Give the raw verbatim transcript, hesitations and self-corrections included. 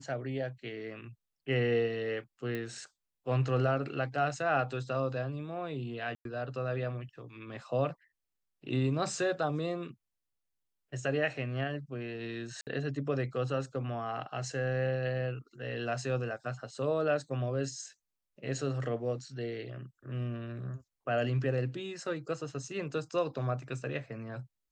sabría que, que pues controlar la casa a tu estado de ánimo y ayudar todavía mucho mejor. Y no sé, también estaría genial pues ese tipo de cosas como a- hacer el aseo de la casa solas, como ves esos robots de mm, para limpiar el piso y cosas así, entonces todo automático estaría genial.